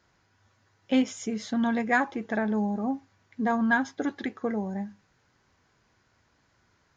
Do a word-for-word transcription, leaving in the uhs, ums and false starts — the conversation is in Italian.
Essi sono legati tra loro da un nastro tricolore.